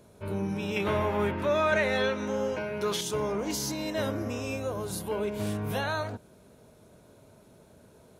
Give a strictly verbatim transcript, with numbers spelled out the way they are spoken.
Conmigo voy por el mundo solo y sin amigos voy dando